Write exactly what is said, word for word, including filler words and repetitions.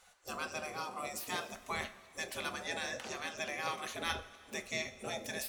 llamé al delegado provincial, después dentro de la mañana llamé al delegado regional de que nos interesa